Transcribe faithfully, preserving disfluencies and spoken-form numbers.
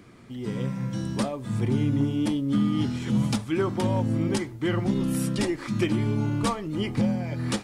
Во времени в любовных бермудских треугольниках